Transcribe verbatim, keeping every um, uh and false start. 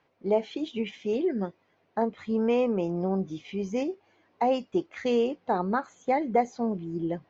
L'affiche du film, imprimée mais non diffusée, a été créée par Martial Dassonville.